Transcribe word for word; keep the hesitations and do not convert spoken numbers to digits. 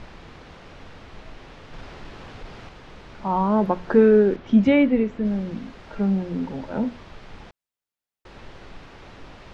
아, 막 그 디제이들이 쓰는 그런 건가요?